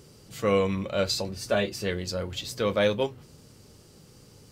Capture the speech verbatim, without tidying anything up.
from a solid state series though, which is still available.